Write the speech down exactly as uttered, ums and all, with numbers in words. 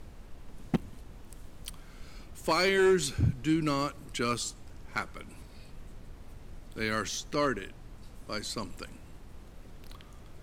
Fires do not just happen. They are started by something.